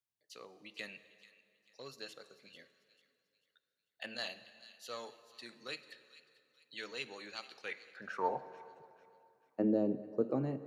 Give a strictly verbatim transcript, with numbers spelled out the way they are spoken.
So we can close this by clicking here. And then, so to link your label, you have to click Control, and then click on it,